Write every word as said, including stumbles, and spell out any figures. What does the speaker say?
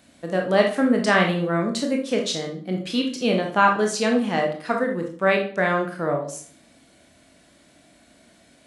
that led from the dining room to the kitchen and peeped in a thoughtless young head covered with bright brown curls.